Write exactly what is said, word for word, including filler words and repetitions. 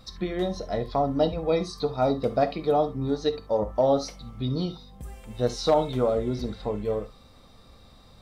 experience, I found many ways to hide the background music or host beneath the song you are using for your